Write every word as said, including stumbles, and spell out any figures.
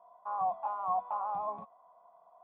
Ow, ow, ow.